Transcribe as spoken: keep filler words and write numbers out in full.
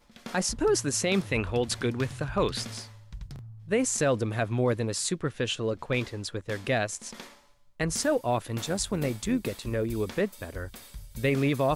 I suppose the same thing holds good with the hosts. They seldom have more than a superficial acquaintance with their guests, and so often just when they do get to know you a bit better, they leave off